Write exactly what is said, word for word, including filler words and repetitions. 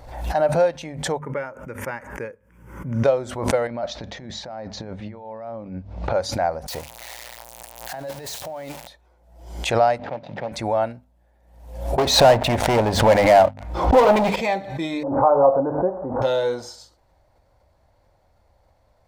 And I've heard you talk about the fact that those were very much the two sides of your own personality. And at this point, July twenty twenty-one, which side do you feel is winning out? Well, I mean, you can't be entirely optimistic because